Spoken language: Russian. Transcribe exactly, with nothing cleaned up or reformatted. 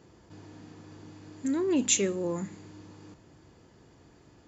ну ничего